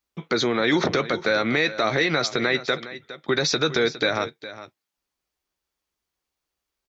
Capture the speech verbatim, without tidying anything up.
Õppesuuna juhtõpetaja Meta Heinaste näitab, kuidas seda tööd teha.